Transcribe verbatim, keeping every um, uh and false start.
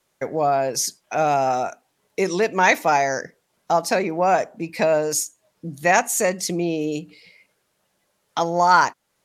it was, uh, it lit my fire. I'll tell you what, because that said to me a lot